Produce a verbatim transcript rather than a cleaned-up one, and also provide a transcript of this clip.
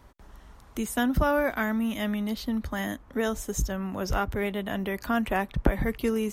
The Sunflower Army Ammunition Plant rail system was operated under contract by Hercules